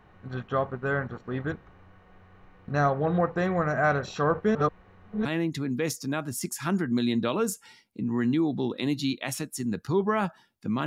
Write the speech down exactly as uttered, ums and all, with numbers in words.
and just drop it there and just leave it. Now, one more thing, we're going to add a sharpen. Planning to invest another six hundred million dollars in renewable energy assets in the Pilbara. The money